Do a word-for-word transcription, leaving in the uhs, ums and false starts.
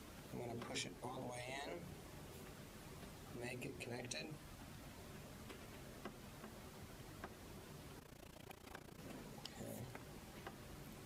I'm going to push it all the way in, make it connected. Okay.